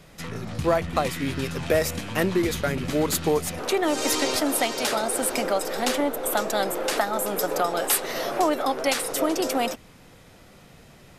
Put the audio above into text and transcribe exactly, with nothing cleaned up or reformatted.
It's a great place where you can get the best and biggest range of water sports. Do you know prescription safety glasses can cost hundreds, sometimes thousands of dollars? Well, with Optic's twenty twenty